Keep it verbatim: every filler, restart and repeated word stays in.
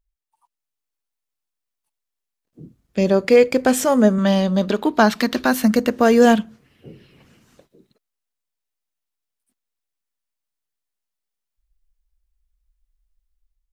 Pero, ¿qué, qué pasó? Me, me, me preocupas. ¿Qué te pasa? ¿En qué te puedo ayudar?